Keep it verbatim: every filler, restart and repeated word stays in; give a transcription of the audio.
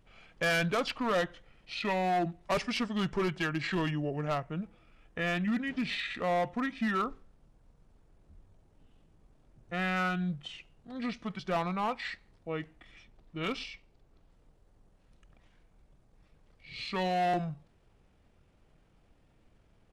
And that's correct. So I specifically put it there to show you what would happen. And you would need to sh uh, put it here. And let me just put this down a notch, like this. So